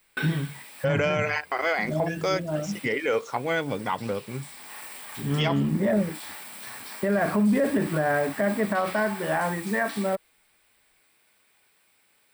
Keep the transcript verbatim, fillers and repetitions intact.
đơ đơ ra mà mấy bạn không có suy nghĩ được, không có vận động được. Ừ, thế là không biết được là các cái thao tác từ A đến Z nó